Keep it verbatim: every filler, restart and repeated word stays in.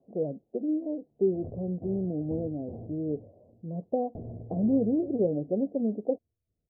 やってみようっていう感じにも思えないし、またあのルールはめちゃめちゃ難しい。